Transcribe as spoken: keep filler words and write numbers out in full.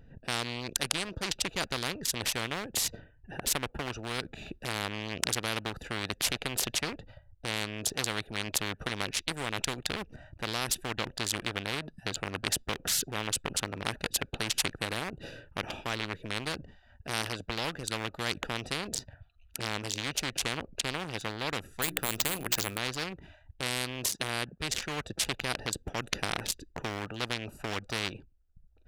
Um, again, please check out the links in the show notes. Uh, some of Paul's work um, is available through the CHEK Institute, and as I recommend to pretty much everyone I talk to, The Last Four Doctors You'll Ever Need is one of the best books, wellness books on the market, so please check that out. I'd highly recommend it. Uh, his blog has a lot of great content. Um, his YouTube channel, channel has a lot of free content, which is amazing. And uh, be sure to check out his podcast called Living four D.